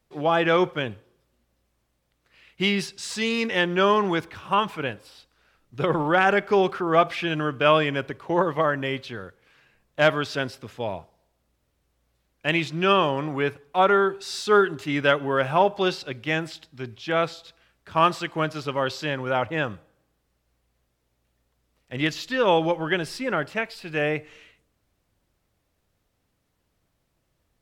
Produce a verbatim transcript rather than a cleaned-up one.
wide open. He's seen and known with confidence the radical corruption and rebellion at the core of our nature ever since the fall. And he's known with utter certainty that we're helpless against the just consequences of our sin without him. And yet still, what we're going to see in our text today